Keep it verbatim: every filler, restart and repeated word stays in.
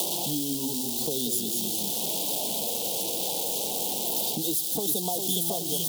You crazy. This person might be from your